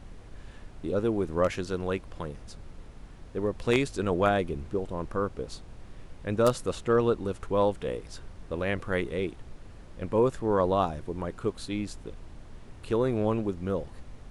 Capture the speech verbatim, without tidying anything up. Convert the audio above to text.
the other with rushes and lake plants. They were placed in a wagon built on purpose, and thus the sterlet lived twelve days, the lamprey eight, and both were alive when my cook seized them, killing one with milk,